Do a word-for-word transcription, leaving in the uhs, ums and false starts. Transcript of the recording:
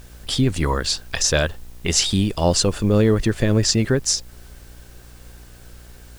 Key of yours, I said. Is he also familiar with your family secrets?